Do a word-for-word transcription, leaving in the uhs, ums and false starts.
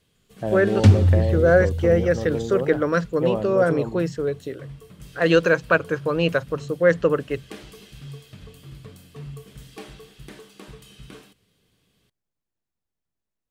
Pueblos y ciudades que hay hacia el sur, que es lo más bonito a mi juicio de Chile. Hay otras partes bonitas, por supuesto, porque